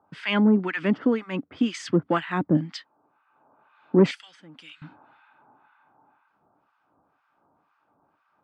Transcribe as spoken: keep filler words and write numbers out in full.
the family would eventually make peace with what happened. Wishful thinking.